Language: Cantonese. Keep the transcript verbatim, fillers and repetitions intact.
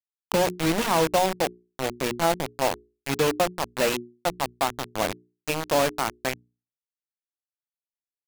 各院校當局和其他同學遇到不合理、不合法行為，應該發聲。